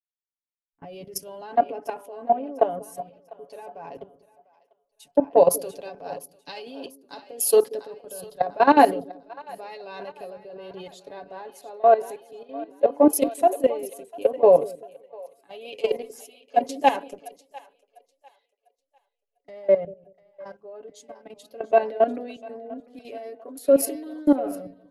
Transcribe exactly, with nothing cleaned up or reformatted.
Aí eles vão lá na plataforma e lançam o trabalho. Tipo, posta o trabalho. Aí a pessoa que está procurando trabalho vai lá naquela galeria de trabalho e fala, ó, oh, esse aqui eu consigo fazer, esse aqui eu gosto. Aí ele se candidata. É, agora, ultimamente, trabalhando em um que é como se fosse uma,